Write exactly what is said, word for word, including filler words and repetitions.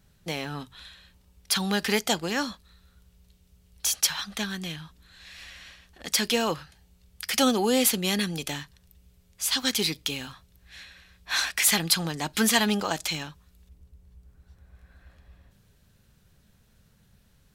네요. 정말 그랬다고요? 진짜 황당하네요. 저기요, 그동안 오해해서 미안합니다. 사과드릴게요. 그 사람 정말 나쁜 사람인 것 같아요.